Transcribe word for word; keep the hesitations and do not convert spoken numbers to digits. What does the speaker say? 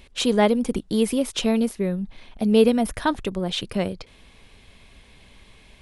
She led him to the easiest chair in his room and made him as comfortable as she could.